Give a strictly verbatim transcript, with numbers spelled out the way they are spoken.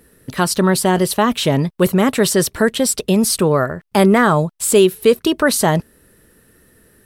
customer satisfaction with mattresses purchased in-store. And now, save fifty percent